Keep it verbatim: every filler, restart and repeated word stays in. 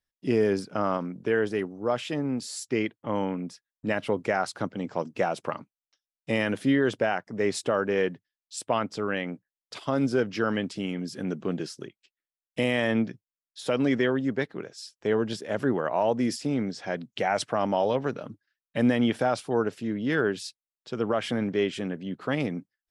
is um, there's a Russian state-owned natural gas company called Gazprom. And a few years back, they started sponsoring tons of German teams in the Bundesliga. And suddenly they were ubiquitous. They were just everywhere. All these teams had Gazprom all over them. And then you fast forward a few years to the Russian invasion of Ukraine,